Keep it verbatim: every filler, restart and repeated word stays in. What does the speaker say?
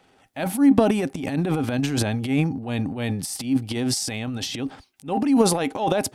Everybody at the end of Avengers Endgame, when when Steve gives Sam the shield, nobody was like, oh, that's